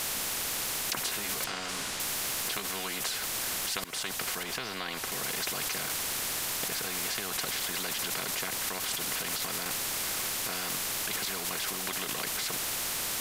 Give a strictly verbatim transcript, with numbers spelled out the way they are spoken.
to um, to avoid some super freeze. There's a name for it. It's like a, it's a, you see all touches these legends about Jack Frost and things like that, um, because it almost would look like some